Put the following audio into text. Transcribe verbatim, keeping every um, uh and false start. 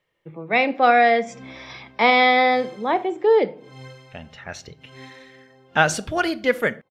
beautiful rainforest, and life is good. Fantastic. Uh, support hit different.